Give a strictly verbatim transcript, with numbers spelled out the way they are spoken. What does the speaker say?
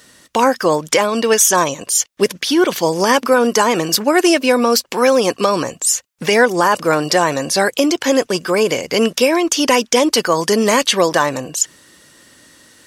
Sparkle down to a science with beautiful lab-grown diamonds worthy of your most brilliant moments. Their lab-grown diamonds are independently graded and guaranteed identical to natural diamonds.